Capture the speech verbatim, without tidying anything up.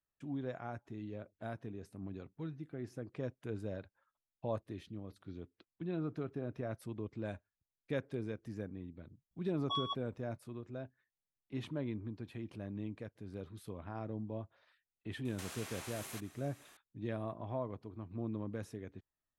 és újra átélje, átéli ezt a magyar politika, hiszen kétezer-hat és nyolc között ugyanez a történet játszódott le, kétezer-tizennégyben ugyanez a történet játszódott le, és megint, mint hogyha itt lennénk kétezer-huszonháromban, és ugyanez a történet játszódik le. Ugye a, a hallgatóknak mondom a beszélgetés